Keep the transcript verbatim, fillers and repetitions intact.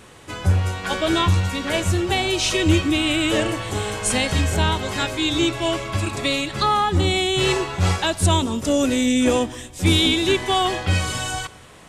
Op een nacht vindt hij zijn meisje niet meer. Zij ging s'avonds naar Filippo, verdween alleen uit San Antonio. Filippo